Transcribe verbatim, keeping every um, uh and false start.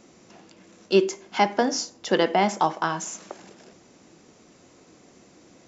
It happens to the best of us.